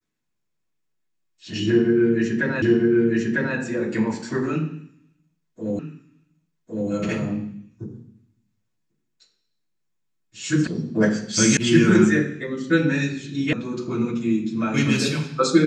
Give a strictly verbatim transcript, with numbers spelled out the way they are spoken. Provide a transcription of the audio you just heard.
Je, j'ai peine à, je- j'ai peine à dire Game of Thrones. Euh, euh, je, Ouais. Ok, je peux euh, dire Game of Thrones, mais il y a d'autres noms qui, qui oui, m'arrivent en bien tête. sûr. Parce que